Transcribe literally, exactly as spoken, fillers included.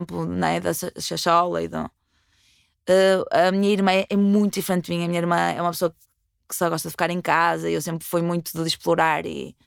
né, da Xaxola e do... Uh, a minha irmã é muito diferente de mim. A minha irmã é uma pessoa que só gosta de ficar em casa e eu sempre fui muito de explorar e